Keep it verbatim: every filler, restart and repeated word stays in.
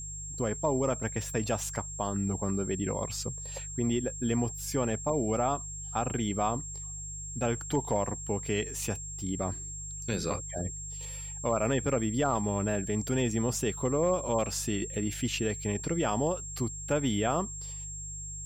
tu hai paura perché stai già scappando quando vedi l'orso, quindi l'emozione paura arriva dal tuo corpo che si attiva. Esatto. Okay. Ora noi però viviamo nel ventunesimo secolo, orsi è difficile che ne troviamo, tuttavia